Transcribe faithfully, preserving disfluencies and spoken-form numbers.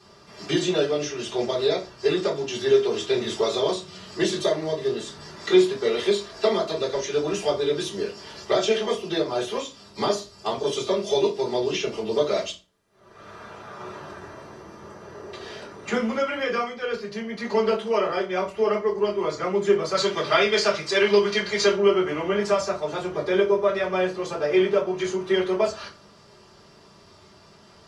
ბიძინა ივანიშვილის კომპანია ელიტა ბურჯის დირექტორის ტენგიზ კვაზავას, მისი წარმომადგენლის კრისტი პერეხის და მათთან დაკავშირებული სხვა პირების მიერ. რაც შეეხება სტუდია მაესტროს, მას ამ პროცესთან მხოლოდ ფორმალური შემოქმედება გააჩნდა. ჩვენ ბუნებრივია დავინტერესდით იმით იქონდა თუ არა, რაიმე აქვს თუ არა პროკურატურას გამოძიებას, ასე ვთქვათ, რაიმე სახით წერილობითი მტკიცებულებები, რომელიც ასახავს, ასე ვთქვათ, ტელეკომპანია მაესტროსა და ელიტა ბურჯის ურთიერთობას.